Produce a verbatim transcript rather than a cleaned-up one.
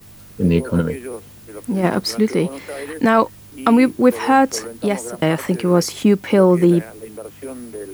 in the economy. Yeah, absolutely. Now, and we've, we've heard yesterday, I think it was Hugh Pill, the